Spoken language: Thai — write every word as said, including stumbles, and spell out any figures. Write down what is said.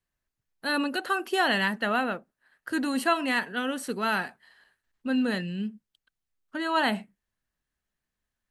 เออมันก็ท่องเที่ยวแหละนะแต่ว่าแบบคือดูช่องเนี้ยเรารู้สึกว่ามันเหมือนเขาเรียกว่าอะไร